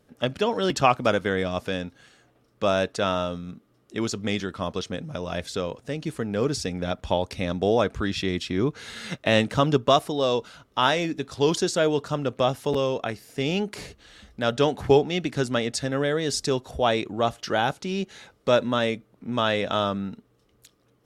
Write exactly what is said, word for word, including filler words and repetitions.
I don't really talk about it very often, but um, it was a major accomplishment in my life. So thank you for noticing that, Paul Campbell. I appreciate you. And come to Buffalo. I the closest I will come to Buffalo, I think. Now, don't quote me because my itinerary is still quite rough drafty, but my my um.